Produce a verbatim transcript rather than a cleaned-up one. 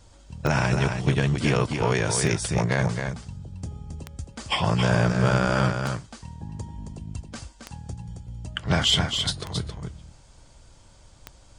lányok hogyan gyilkolja szét magát, hanem lássák azt, hogy